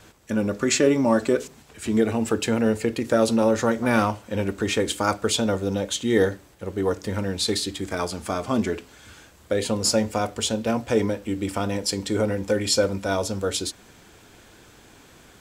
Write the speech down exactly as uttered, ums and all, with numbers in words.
In an appreciating market, if you can get a home for two hundred fifty thousand dollars right now and it appreciates five percent over the next year, it'll be worth two hundred sixty-two thousand five hundred dollars. Based on the same five percent down payment, you'd be financing two hundred thirty-seven thousand dollars versus